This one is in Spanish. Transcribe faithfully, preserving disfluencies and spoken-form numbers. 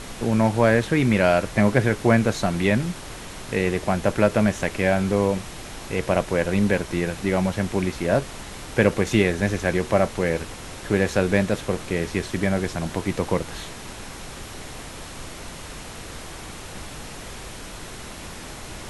un ojo a eso y mirar, tengo que hacer cuentas también eh, de cuánta plata me está quedando eh, para poder reinvertir, digamos, en publicidad. Pero pues sí, es necesario para poder subir estas ventas, porque sí estoy viendo que están un poquito cortas.